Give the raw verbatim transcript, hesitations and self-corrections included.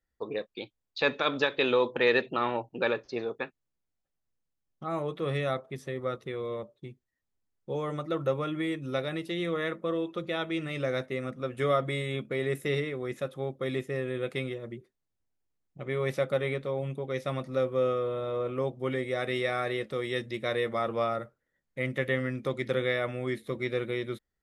होगी आपकी। शायद तब जाके लोग प्रेरित ना हो गलत चीजों पे। हाँ वो तो है, आपकी सही बात है वो आपकी। और मतलब डबल भी लगानी चाहिए वायर, पर वो तो क्या अभी नहीं लगाते, मतलब जो अभी पहले से है वैसा वो पहले से रखेंगे अभी। अभी वैसा करेंगे तो उनको कैसा मतलब अ, लोग बोलेंगे अरे यार ये तो ये दिखा रहे बार बार, एंटरटेनमेंट तो किधर गया, मूवीज तो किधर गई।